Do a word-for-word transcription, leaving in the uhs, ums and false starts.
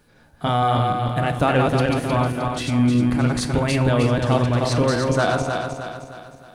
Um, and I thought it would just be fun to kind of explain those and tell them like stories.